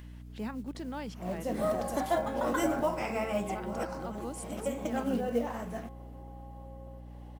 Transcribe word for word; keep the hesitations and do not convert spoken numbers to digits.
Wir haben gute Neuigkeiten. Am dritten August